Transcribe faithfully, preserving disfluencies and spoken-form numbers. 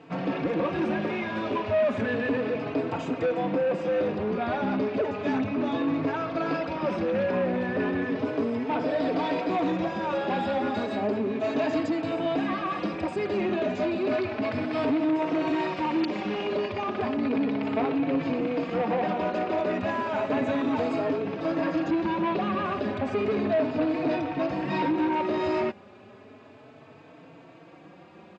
Acho que eu não vou segurar, o carro vai ligar pra você. Mas ele vai convidar, mas eu não vou sair pra gente namorar, pra se divertir. E no outro dia vai ligar pra mim, pra me divertir. Eu vou te convidar, mas eu não vou sair pra gente namorar, pra se divertir.